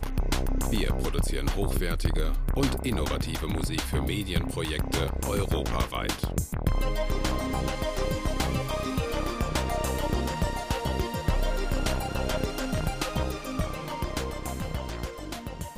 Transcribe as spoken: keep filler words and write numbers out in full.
Wir produzieren hochwertige und innovative Musik für Medienprojekte europaweit.